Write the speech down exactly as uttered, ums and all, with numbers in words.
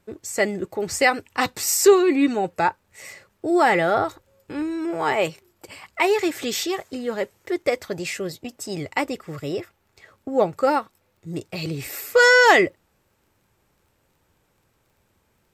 ça ne me concerne absolument pas. Ou alors, ouais, à y réfléchir, il y aurait peut-être des choses utiles à découvrir. Ou encore, mais elle est folle!